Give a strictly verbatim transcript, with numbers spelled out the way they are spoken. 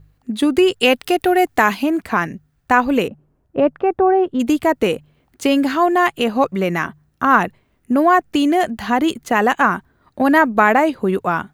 ᱡᱩᱫᱤ ᱮᱴᱠᱮᱴᱚᱲᱮ ᱛᱟᱦᱮᱸᱱ ᱠᱷᱟᱱ ᱛᱟᱦᱞᱮ ᱮᱴᱠᱮᱴᱚᱲᱮ ᱤᱫᱤᱠᱟᱛᱮ ᱪᱮᱸᱜᱷᱟᱣᱱᱟ ᱮᱦᱚᱵ ᱞᱮᱱᱟ ᱟᱨ ᱱᱚᱣᱟ ᱛᱤᱱᱟᱹᱜ ᱫᱷᱟᱹᱨᱤᱡ ᱪᱟᱞᱟᱜᱼᱟ ᱚᱱᱟ ᱵᱟᱰᱟᱭ ᱦᱳᱭᱳᱜᱼᱟ ᱾